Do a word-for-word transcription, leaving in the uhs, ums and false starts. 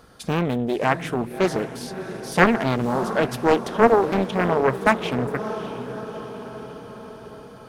Understanding the actual physics, some animals exploit total internal reflection for